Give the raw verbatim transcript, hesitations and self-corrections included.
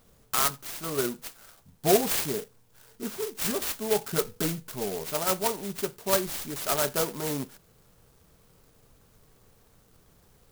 absolute bullshit. If we just look at Beatles, and I want you to place your, and I don't mean